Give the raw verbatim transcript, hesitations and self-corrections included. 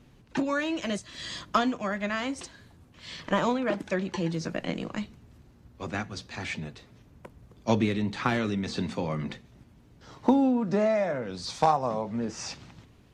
boring and as unorganized. And I only read thirty pages of it anyway. Well, that was passionate, albeit entirely misinformed. Who dares follow Miss